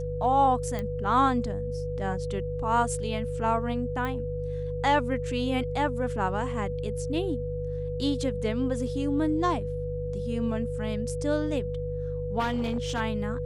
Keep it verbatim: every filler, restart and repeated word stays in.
oaks and plantains that stood parsley and flowering thyme. Every tree and every flower had its name. Each of them was a human life. The human frame still lived, one in China